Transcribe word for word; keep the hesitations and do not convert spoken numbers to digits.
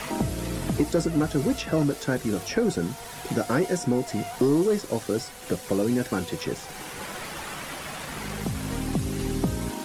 It doesn't matter which helmet type you have chosen, the I S Multi always offers the following advantages.